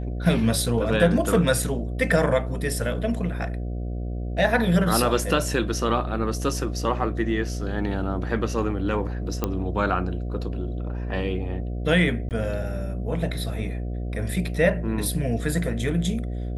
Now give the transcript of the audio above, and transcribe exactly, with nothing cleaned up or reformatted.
المسروق انت تمام تموت في تمام. المسروق، تكرك وتسرق وتعمل كل حاجه، اي حاجه غير انا الصح يعني. بستسهل بصراحه انا بستسهل بصراحه البي دي اس، يعني انا بحب استخدم اللاب وبحب استخدم الموبايل عن الكتب الحقيقيه يعني. طيب آه، بقول لك ايه صحيح، كان في كتاب امم اسمه فيزيكال جيولوجي،